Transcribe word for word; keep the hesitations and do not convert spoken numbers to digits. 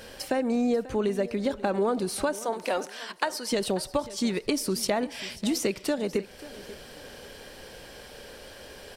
familles pour les accueillir. Pas moins de soixante-quinze associations sportives et sociales du secteur étaient